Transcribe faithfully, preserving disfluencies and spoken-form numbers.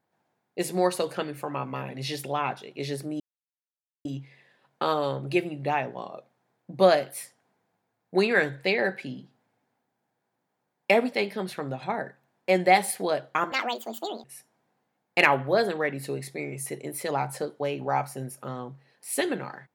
It's more so coming from my mind. It's just logic. It's just me um, giving you dialogue. But when you're in therapy, everything comes from the heart. And that's what I'm not ready to experience. And I wasn't ready to experience it until I took Wade Robson's um, seminar.